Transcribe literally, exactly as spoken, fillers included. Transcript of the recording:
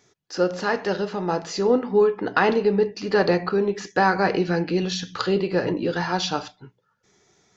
Zur Zeit der Reformation holten einige Mitglieder der Königsberger evangelische Prediger in ihre Herrschaften.